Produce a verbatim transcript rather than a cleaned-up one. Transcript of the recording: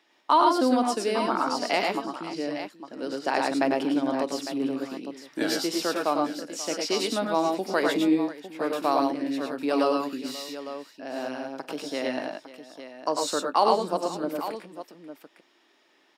Alles doen wat ze wil, maar als ze echt mag kiezen, dan wil ze thuis zijn bij de kinderen, want dat is biologie. Ja. Dus het is een soort van het seksisme van vroeger is nu een soort van een soort biologisch uh, pakketje als soort alles wat we